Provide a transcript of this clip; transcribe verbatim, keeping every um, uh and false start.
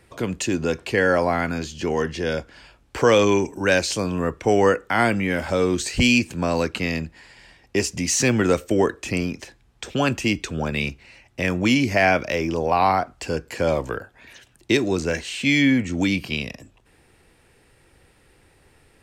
Welcome to the Carolinas, Georgia Pro Wrestling Report. I'm your host, Heath Mulliken. It's December the fourteenth, twenty twenty, and we have a lot to cover. It was a huge weekend.